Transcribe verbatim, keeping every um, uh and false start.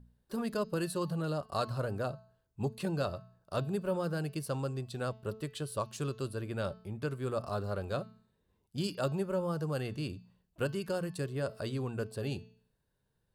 ప్రాథమిక పరిశోధనల ఆధారంగా, ముఖ్యంగా అగ్నిప్రమాదానికి సంబంధించిన ప్రత్యక్ష సాక్షులతో జరిగిన ఇంటర్వ్యూల ఆధారంగా, ఈ అగ్నిప్రమాదం అనేది ప్రతీకార చర్య అయి ఉండవచ్చని